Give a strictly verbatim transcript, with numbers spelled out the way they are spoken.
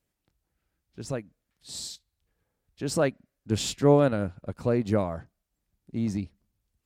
Just like, just like destroying a, a clay jar. Easy.